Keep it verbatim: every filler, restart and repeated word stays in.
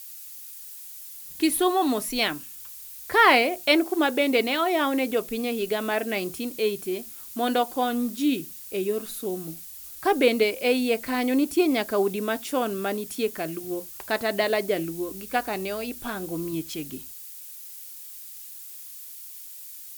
Kisumu Museum. Kae en kuma bende ne oyaw ne jopiny e higa mar nineteen eighty mondo okony ji e yor somo. Ka bende e iye kanyo nitie nyaka udi machon manitie Kaluo kata dala Jaluo gi kaka ne ipango miechegi.